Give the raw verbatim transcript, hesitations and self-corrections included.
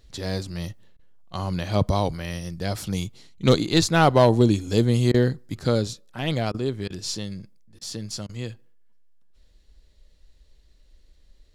Jasmine um, to help out, man. And definitely, you know, it's not about really living here because I ain't got to live here to send, to send something here.